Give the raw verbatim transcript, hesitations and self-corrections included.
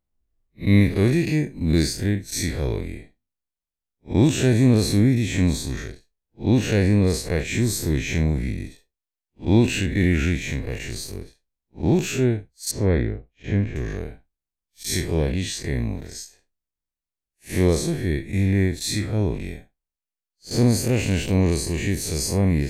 Методики быстрой психологии. Лучше один раз увидеть, чем услышать. Лучше один раз почувствовать, чем увидеть. Лучше пережить, чем почувствовать. Лучше свое, чем чужое. Психологическая мудрость. Философия или психология? Самое страшное, что может случиться с вами,